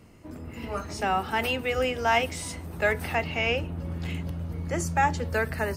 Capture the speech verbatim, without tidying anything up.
So Honey really likes third cut hay. This batch of third cut is